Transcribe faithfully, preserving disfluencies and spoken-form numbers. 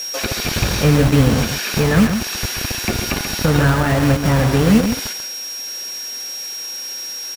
in the bean, you know? So now I add my canna beans.